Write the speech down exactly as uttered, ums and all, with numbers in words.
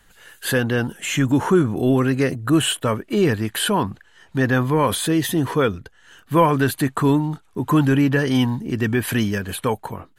sedan den tjugosjuårige Gustav Eriksson med en vasa i sin sköld valdes till kung och kunde rida in i det befriade Stockholm.